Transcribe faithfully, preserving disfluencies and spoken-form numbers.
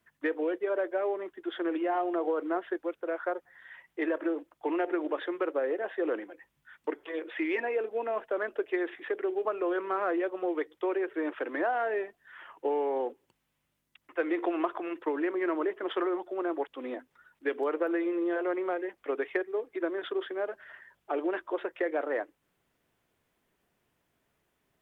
de poder llevar a cabo una institucionalidad, una gobernanza y poder trabajar en la, con una preocupación verdadera hacia los animales. Porque si bien hay algunos estamentos que sí se preocupan, lo ven más allá como vectores de enfermedades o también como más como un problema y una molestia, nosotros lo vemos como una oportunidad de poder darle dignidad a los animales, protegerlos y también solucionar algunas cosas que acarrean.